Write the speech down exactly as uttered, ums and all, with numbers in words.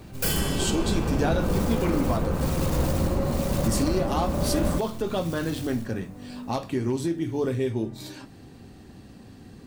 सोचिए तिजारत कितनी बड़ी इबादत है, इसलिए आप सिर्फ वक्त का मैनेजमेंट करें। आपके रोजे भी हो रहे हो,